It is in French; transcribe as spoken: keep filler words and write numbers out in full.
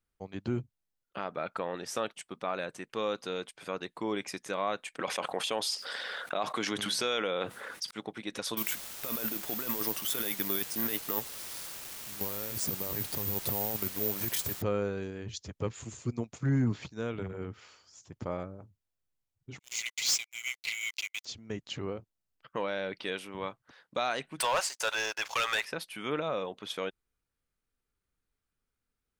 On est deux. Ah bah quand on est cinq, tu peux parler à tes potes, euh, tu peux faire des calls, et cetera. Tu peux leur faire confiance. Alors que jouer tout Hmm. seul, euh, c'est plus compliqué. T'as sans doute eu pas mal de problèmes en jouant tout seul avec de mauvais teammates, non? Ouais, ça m'arrive de temps en temps, mais bon, vu que j'étais pas, j'étais pas foufou non plus, au final, euh, pff, c'était pas. Je je sais que mes teammates, tu vois. Ouais, ok, je vois. Bah écoute, en vrai, si t'as des, des problèmes avec ça, si tu veux, là, on peut se faire